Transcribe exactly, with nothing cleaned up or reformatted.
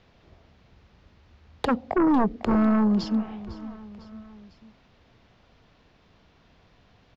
такую паузу.